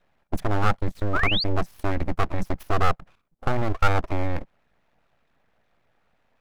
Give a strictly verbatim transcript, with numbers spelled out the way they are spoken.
It's going to walk you through everything necessary to get that basic set up, playing in I O P,